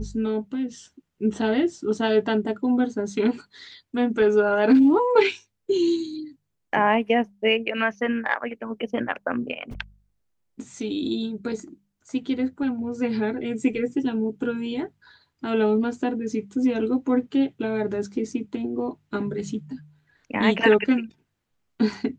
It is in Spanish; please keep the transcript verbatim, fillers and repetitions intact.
Pues no, pues, ¿sabes? O sea, de tanta conversación me empezó a dar hambre. Ay, ya sé, yo no he cenado, yo tengo que cenar también. Sí, pues, si quieres podemos dejar, eh, si quieres te llamo otro día, hablamos más tardecitos y algo, porque la verdad es que sí tengo hambrecita. Ay, Y claro creo que que sí.